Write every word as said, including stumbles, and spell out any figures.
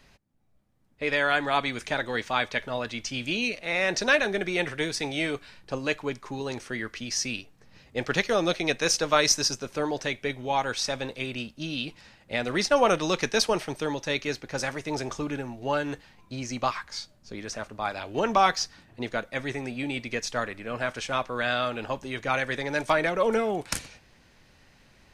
Hey there, I'm Robbie with Category five Technology T V, and tonight I'm going to be introducing you to liquid cooling for your P C. In particular, I'm looking at this device. This is the Thermaltake Big Water seven eighty E, and the reason I wanted to look at this one from Thermaltake is because everything's included in one easy box. So you just have to buy that one box, and you've got everything that you need to get started. You don't have to shop around and hope that you've got everything and then find out, oh no,